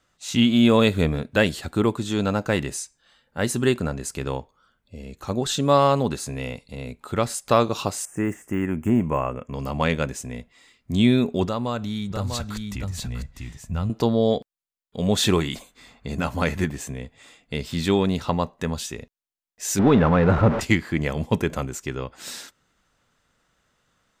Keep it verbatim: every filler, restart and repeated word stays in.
シーイーオーエフエム だいひゃくろくじゅうななかいです。アイスブレイクなんですけど、えー、鹿児島のですね、えー、クラスターが発生しているゲイバーの名前がですね、ニューオダマリー男爵っていうですね、なんとも面白い名前でですね、えー、非常にハマってまして、すごい名前だなっていうふうには思ってたんですけど、